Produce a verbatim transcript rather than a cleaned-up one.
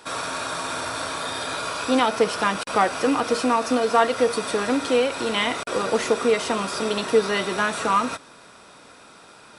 Yine ateşten çıkarttım. Ateşin altında özellikle tutuyorum ki yine o şoku yaşamasın. bin iki yüz dereceden şu an